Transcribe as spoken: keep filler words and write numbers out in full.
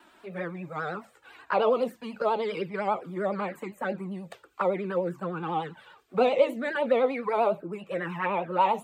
very rough. I don't want to speak on it. If you're you're on my TikTok, then you already know what's going on. But it's been a very rough week and a half. Last